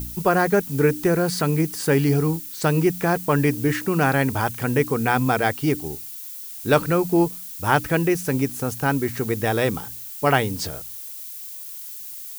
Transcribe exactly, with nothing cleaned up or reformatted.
परम्परागत नृत्य र सङ्गीत शैलीहरू सङ्गीतकार पण्डित विष्णु नारायण भातखण्डेको नाममा राखिएको लखनऊको भातखण्डे सङ्गीत संस्थान विश्वविद्यालयमा पढाइन्छ।